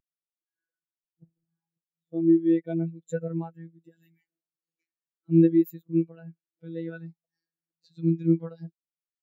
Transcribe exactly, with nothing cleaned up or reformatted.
स्वामी विवेकानंद उच्चतर माध्यमिक विद्यालय में हमने भी इसी स्कूल में पढ़ा है, पहले ही वाले शिशु मंदिर में पढ़ा है।